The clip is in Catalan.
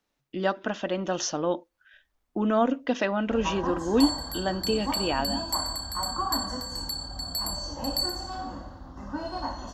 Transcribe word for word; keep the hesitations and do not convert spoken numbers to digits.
Lloc preferent del saló, honor que feu enrogir d'orgull l'antiga criada.